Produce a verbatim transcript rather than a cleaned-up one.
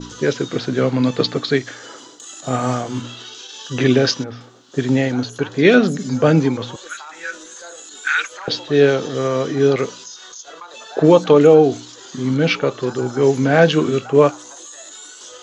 ir prasidėjo mano tas toksai um, gilesnis tyrinėjimas pirties, bandymas suprasti uh, ir kuo toliau į mišką, tuo daugiau medžių ir tuo